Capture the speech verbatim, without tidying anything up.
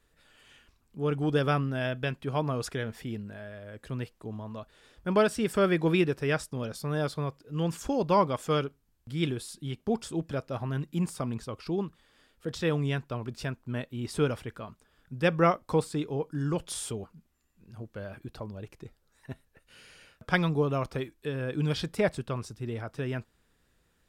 Vår gode venn Bent Johan har jo skrevet en fin eh, kronikk om han da. Men bare si før vi går videre til gjesten vår, så er det sånn at noen få dager før Gilus gikk bort, så opprettet han en innsamlingsaksjon for tre unge jenter han har blitt kjent med i Sør-Afrika. Debra, Kossi og Lotso. Jeg håper jeg uttalen var riktig. Pengene går da til uh, universitetsutdannelse til de her tre jentene.